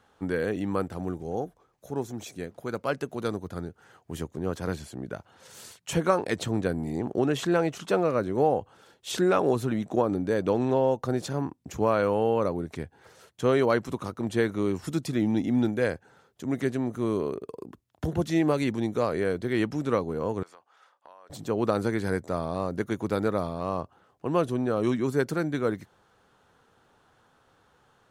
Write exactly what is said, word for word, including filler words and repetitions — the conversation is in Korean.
근데 입만 다물고 코로 숨쉬게 코에다 빨대 꽂아놓고 다녀오셨군요. 잘하셨습니다. 최강 애청자님, 오늘 신랑이 출장 가가지고 신랑 옷을 입고 왔는데 넉넉하니 참 좋아요 라고 이렇게. 저희 와이프도 가끔 제 그 후드티를 입는, 입는데 좀 이렇게 좀 그 펑퍼짐하게 입으니까 예 되게 예쁘더라고요. 그래서 아, 진짜 옷 안 사게 잘했다. 내 거 입고 다녀라. 얼마나 좋냐. 요, 요새 트렌드가 이렇게